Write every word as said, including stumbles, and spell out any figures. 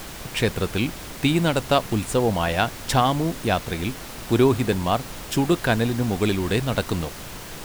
ക്ഷേത്രത്തിൽ തീനടത്ത ഉത്സവമായ ഝാമു യാത്രയിൽ പുരോഹിതന്മാർ ചുടുകനലിനു മുകളിലൂടെ നടക്കുന്നു.